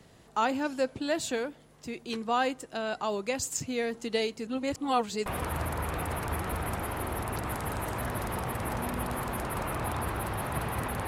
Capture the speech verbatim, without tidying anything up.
I have the pleasure to invite uh, our guests here today to look at more.